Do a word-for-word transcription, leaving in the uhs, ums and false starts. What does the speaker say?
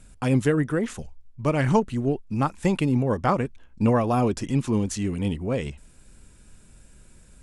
I am very grateful, but I hope you will not think any more about it, nor allow it to influence you in any way.